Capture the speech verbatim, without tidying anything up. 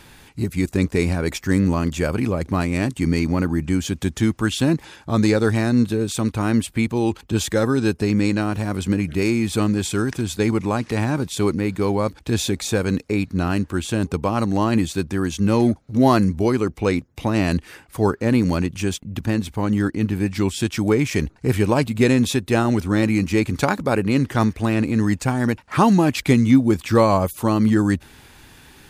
If you think they have extreme longevity, like my aunt, you may want to reduce it to two percent. On the other hand, uh, sometimes people discover that they may not have as many days on this earth as they would like to have it, so it may go up to six, seven, eight, nine percent. The bottom line is that there is no one boilerplate plan for anyone. It just depends upon your individual situation. If you'd like to get in, sit down with Randy and Jake and talk about an income plan in retirement, how much can you withdraw from your retirement?